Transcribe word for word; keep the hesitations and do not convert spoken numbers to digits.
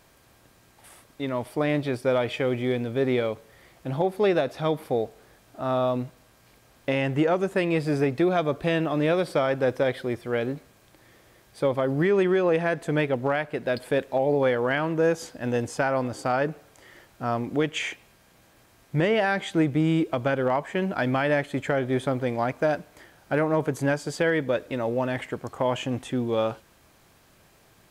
you know, flanges that I showed you in the video, and hopefully that's helpful. Um, and the other thing is, is they do have a pin on the other side that's actually threaded. So if I really, really had to make a bracket that fit all the way around this and then sat on the side, um, which may actually be a better option. I might actually try to do something like that. I don't know if it's necessary, but you know, one extra precaution to uh,